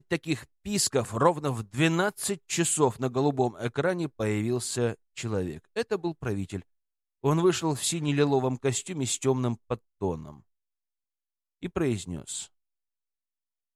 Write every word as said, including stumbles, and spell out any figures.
таких писков ровно в двенадцать часов на голубом экране появился человек. Это был правитель. Он вышел в сине-лиловом костюме с темным подтоном и произнес: